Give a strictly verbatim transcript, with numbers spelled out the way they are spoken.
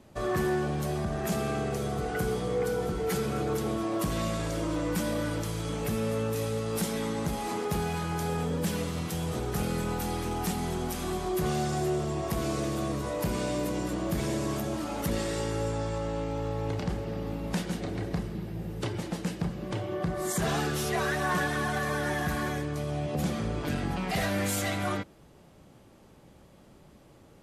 Sunshine, every single